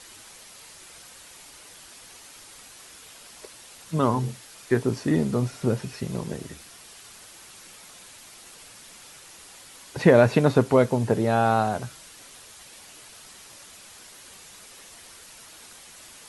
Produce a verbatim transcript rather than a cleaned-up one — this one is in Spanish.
No, si es así, entonces el asesino me... Sí, el asesino se puede counterear.